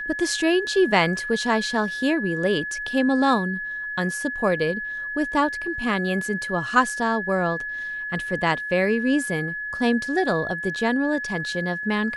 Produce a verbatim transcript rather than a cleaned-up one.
But the strange event which I shall here relate came alone, unsupported, without companions into a hostile world, and for that very reason claimed little of the general attention of mankind.